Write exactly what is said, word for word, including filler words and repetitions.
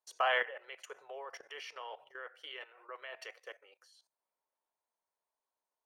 inspired and mixed with more traditional European Romantic techniques.